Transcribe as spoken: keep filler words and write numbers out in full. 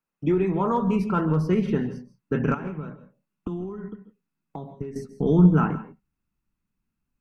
During one of these conversations, the driver told of his own life.